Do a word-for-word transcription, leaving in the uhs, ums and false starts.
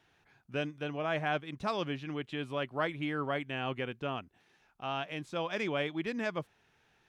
than than what I have in television, which is like right here, right now, get it done. Uh, and so anyway, we didn't have a